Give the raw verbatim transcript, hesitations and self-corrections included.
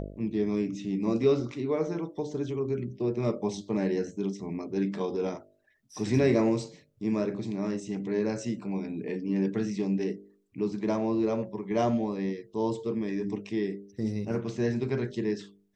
Entiendo, y sí, no, Dios, es que igual hacer los postres, yo creo que todo el tema de postres, panaderías es de los temas más delicados de la Sí, cocina, sí. digamos, mi madre cocinaba y siempre era así, como el, el nivel de precisión de los gramos, gramo por gramo, de todo súper medido, porque Sí, la sí. repostería siento que requiere eso.